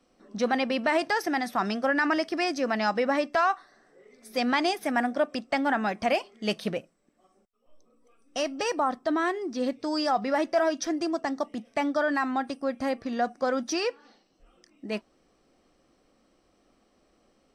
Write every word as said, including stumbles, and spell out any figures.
जो माने विवाहित से माने स्वामी नाम लिखिबे, जो माने अविवाहित से माने सेमानकर पितांग नाम एठारे लिखिबे। एबे वर्तमान जेहेतु ये अविवाहित रहिछंती मु तांको पितांकर नामटी को एठारे फिलअप करूची। देख